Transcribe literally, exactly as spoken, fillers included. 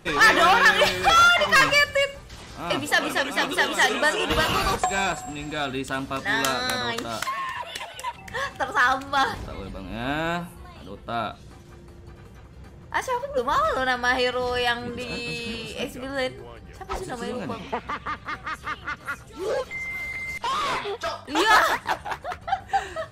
Ada orang ya, dikagetin. Eh bisa bisa bisa bisa bisa dibantu dibantu tuh. Gas meninggal di sampah pula Kadota. Tersampah. Tak boleh bang ya, Kadota. Asya aku belum mau loh nama hero yang di X Villain. Siapa sih namanya lupa? Iya.